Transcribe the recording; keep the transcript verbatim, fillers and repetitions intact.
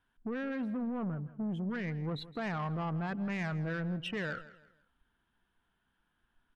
Where is the woman whose ring was found on that man there in the chair?"